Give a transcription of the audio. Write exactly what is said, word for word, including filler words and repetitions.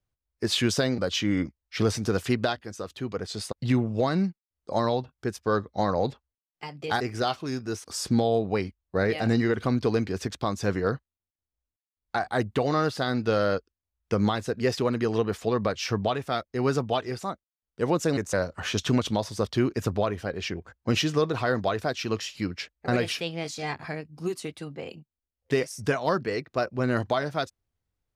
it's, she was saying that she, she listened to the feedback and stuff too, but it's just like, you won Arnold, Pittsburgh, Arnold at, this at exactly this small weight, right? Yeah. And then you're going to come to Olympia six pounds heavier. I, I don't understand the, the mindset. Yes, you want to be a little bit fuller, but her body fat, it was a body, it's not, everyone's saying it's a, she's too much muscle stuff too. It's a body fat issue. When she's a little bit higher in body fat, she looks huge. And like, saying that yeah, her glutes are too big. They, they are big, but when her body fat's